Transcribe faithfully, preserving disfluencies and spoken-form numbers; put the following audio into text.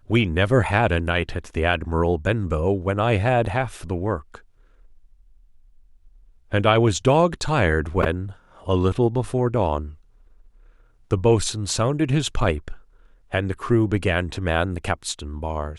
We never had a night at the Admiral Benbow when I had half the work. And I was dog-tired when, a little before dawn, the boatswain sounded his pipe, and the crew began to man the capstan bars.